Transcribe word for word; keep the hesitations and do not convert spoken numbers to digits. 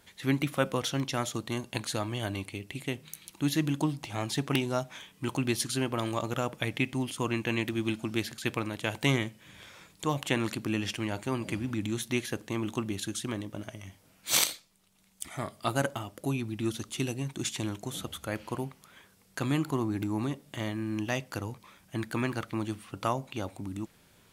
Seventy five percent chance होते हैं exam में आने के, ठीक है। तो इसे बिल्कुल ध्यान से पढ़िएगा, बिल्कुल बेसिक से मैं पढ़ाऊँगा। अगर आप आईटी टूल्स और इंटरनेट भी बिल्कुल बेसिक से पढ़ना चाहते हैं तो आप चैनल की प्ले लिस्ट में जाकर उनके भी वीडियोस देख सकते हैं, बिल्कुल बेसिक से मैंने बनाए हैं। हाँ, अगर आपको ये वीडियोस अच्छे लगें तो इस चैनल को सब्सक्राइब करो, कमेंट करो वीडियो में एंड लाइक करो एंड कमेंट करके मुझे बताओ कि आपको वीडियो